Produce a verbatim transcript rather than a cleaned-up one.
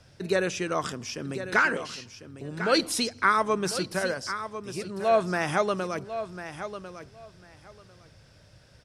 Geresh Yerachim, Shem Megarish, Umoitzi Ava Mesuteres, hidden love, Mehelam Elak.